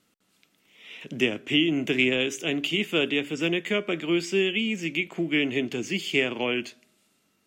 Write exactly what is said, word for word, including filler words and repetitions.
Der Pillendreher ist ein Käfer, der für seine Körpergröße riesige Kugeln hinter sich herrollt.